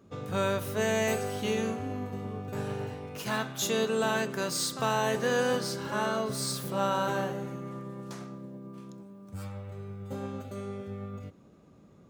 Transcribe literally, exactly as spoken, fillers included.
Perfect hue, captured like a spider's housefly.